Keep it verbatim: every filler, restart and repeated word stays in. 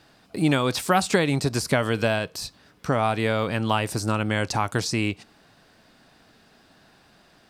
You know, it's frustrating to discover that pro audio and life is not a meritocracy.